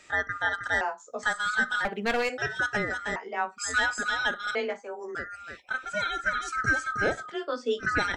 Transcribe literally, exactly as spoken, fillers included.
O sea, la primera venta, la oficina y la segunda. Creo que sí.